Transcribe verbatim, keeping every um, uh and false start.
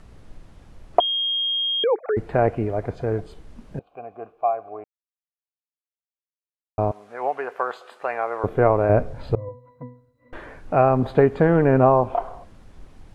tacky. Like I said, it's it's been a good five weeks. Um, it won't be the first thing I've ever failed at. So um, stay tuned, and I'll